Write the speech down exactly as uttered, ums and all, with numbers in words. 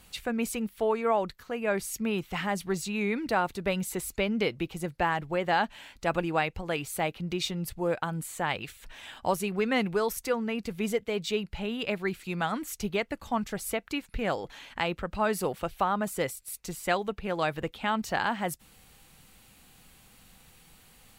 For missing four-year-old Cleo Smith has resumed after being suspended because of bad weather. W A police say conditions were unsafe. Aussie women will still need to visit their G P every few months to get the contraceptive pill. A proposal for pharmacists to sell the pill over the counter has